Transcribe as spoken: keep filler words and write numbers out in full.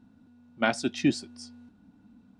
Massachusetts.